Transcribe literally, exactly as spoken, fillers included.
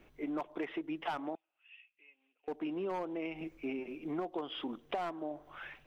eh, nos precipitamos en opiniones, eh, no consultamos,